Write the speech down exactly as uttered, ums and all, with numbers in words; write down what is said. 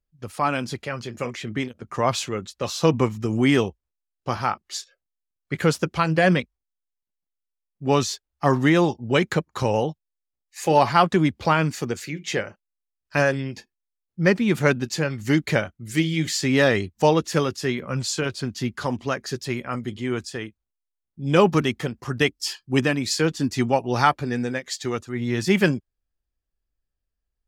the finance accounting function being at the crossroads, the hub of the wheel, perhaps, because the pandemic was a real wake-up call for how do we plan for the future. And maybe you've heard the term VUCA, V U C A, volatility, uncertainty, complexity, ambiguity. Nobody can predict with any certainty what will happen in the next two or three years. Even